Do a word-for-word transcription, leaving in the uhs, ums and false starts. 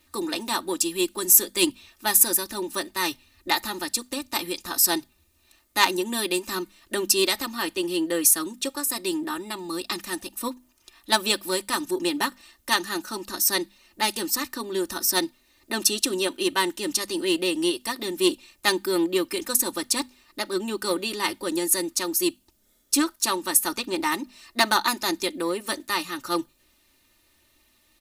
cùng lãnh đạo Bộ Chỉ huy Quân sự tỉnh và Sở Giao thông Vận tải đã thăm và chúc Tết tại huyện Thọ Xuân. Tại những nơi đến thăm, đồng chí đã thăm hỏi tình hình đời sống, chúc các gia đình đón năm mới an khang thịnh phúc. Làm việc với Cảng vụ miền Bắc, Cảng hàng không Thọ Xuân, Đài kiểm soát không lưu Thọ Xuân, đồng chí chủ nhiệm Ủy ban Kiểm tra Tỉnh ủy đề nghị các đơn vị tăng cường điều kiện cơ sở vật chất, đáp ứng nhu cầu đi lại của nhân dân trong dịp trước, trong và sau Tết Nguyên đán, đảm bảo an toàn tuyệt đối vận tải hàng không.